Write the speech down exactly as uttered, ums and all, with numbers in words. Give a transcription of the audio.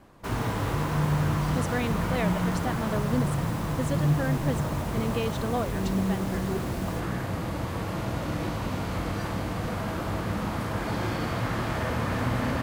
Miss Vrain declared that her stepmother was innocent, visited her in prison, and engaged a lawyer to defend her.